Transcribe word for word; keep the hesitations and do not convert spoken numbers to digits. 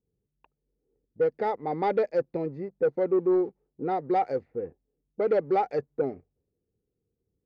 Ɖeka mama ɖe etɔ̃ dzi teƒeɖoɖo na bla eve kpe ɖe bla etɔ̃